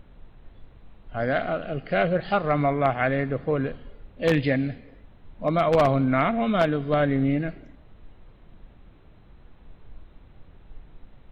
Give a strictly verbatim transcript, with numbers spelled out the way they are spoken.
هذا الكافر حرم الله عليه دخول الجنة ومأواه النار وما للظالمين